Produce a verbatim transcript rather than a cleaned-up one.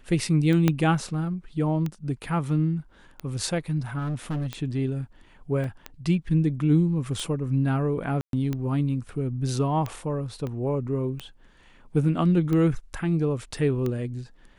Facing the only gas lamp yawned the cavern of a second-hand furniture dealer, where, deep in the gloom of a sort of narrow avenue winding through a bizarre forest of wardrobes, with an undergrowth tangle of table legs,